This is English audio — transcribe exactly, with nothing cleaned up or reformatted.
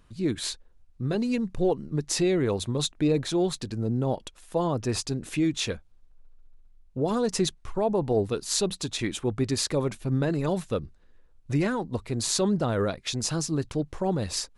use, many important materials must be exhausted in the not far distant future. While it is probable that substitutes will be discovered for many of them, the outlook in some directions has little promise.